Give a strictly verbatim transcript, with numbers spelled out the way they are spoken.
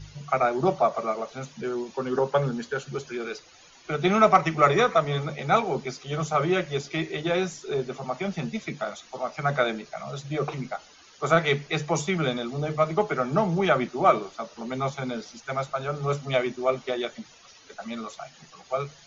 cara a Europa, para las relaciones de, con Europa en el Ministerio de Asuntos Exteriores. Pero tiene una particularidad también en, en algo, que es que yo no sabía, que es que ella es eh, de formación científica, es formación académica, ¿no? Es bioquímica. Cosa que es posible en el mundo diplomático, pero no muy habitual. O sea, por lo menos en el sistema español no es muy habitual que haya científicos, que también los hay. Con lo cual,